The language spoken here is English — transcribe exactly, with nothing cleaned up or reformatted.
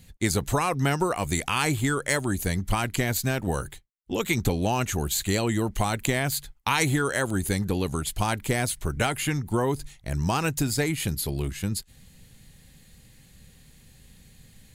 is a proud member of the I Hear Everything Podcast Network. Looking to launch or scale your podcast? I Hear Everything delivers podcast production, growth, and monetization solutions